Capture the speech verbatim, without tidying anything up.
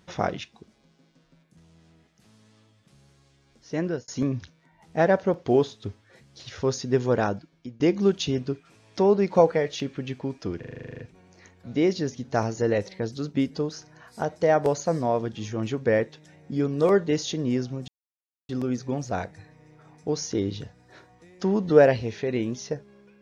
fágico. Sendo assim, era proposto que fosse devorado e deglutido todo e qualquer tipo de cultura, desde as guitarras elétricas dos Beatles até a bossa nova de João Gilberto e o nordestinismo de Luiz Gonzaga. Ou seja, tudo era referência